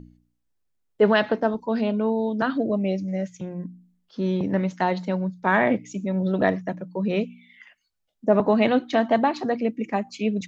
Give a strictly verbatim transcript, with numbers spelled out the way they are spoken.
Teve uma época que eu tava correndo na rua mesmo, né? Assim, que na minha cidade tem alguns parques, tem alguns lugares que dá pra correr. Eu tava correndo, eu tinha até baixado aquele aplicativo de